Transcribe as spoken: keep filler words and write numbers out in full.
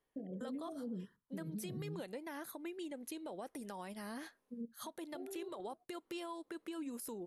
หายไปแล้วก็แน่เลยเห็นเห็นน้ำจิ้มไม่เหมือนด้วยนะเขาไม่มีน้ำจิ้มแบบว่าตีน้อยนะเขาเป็นน้ำจิ้มแบบว่าเปรี้ยวๆเปรี้ยวๆยูสุ